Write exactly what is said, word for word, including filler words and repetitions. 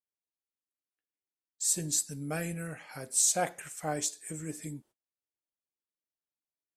Since the miner had sacrificed everything